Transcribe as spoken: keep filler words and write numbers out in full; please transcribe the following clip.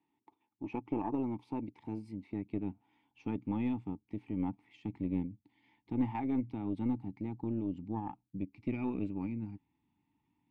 وشكل العضلة نفسها بيتخزن فيها كده شوية مية، فبتفرق معاك في الشكل جامد. تاني حاجة انت أوزانك هتلاقيها كل أسبوع بالكتير أوي أسبوعين